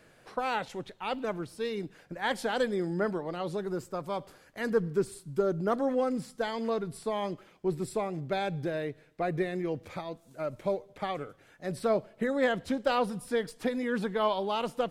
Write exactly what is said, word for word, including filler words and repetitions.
crash, which I've never seen. And actually, I didn't even remember it when I was looking this stuff up. And the, the, the number one downloaded song was the song Bad Day by Daniel Pout, uh, Powter. And so here we have two thousand six, ten years ago, a lot of stuff